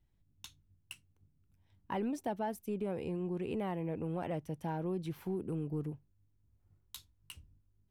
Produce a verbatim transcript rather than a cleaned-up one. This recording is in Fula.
Al-Mustapha Stadium e Nguru inare no ɗum waɗata taroji fuu ɗum Nguru.